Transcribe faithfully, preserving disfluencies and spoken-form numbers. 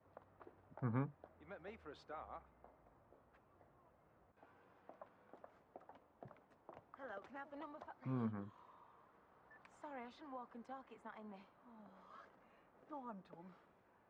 Mm-hmm. You met me for a start. Hello, can I have the number for... Mm-hmm. Sorry, I shouldn't walk and talk. It's not in me. Oh, go on, Tom.